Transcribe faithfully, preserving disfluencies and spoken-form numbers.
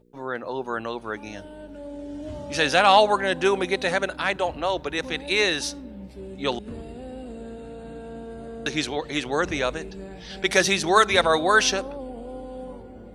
over and over and over again. You say, is that all we're going to do when we get to heaven? I don't know, but if it is, you'll he's he's worthy of it, because he's worthy of our worship.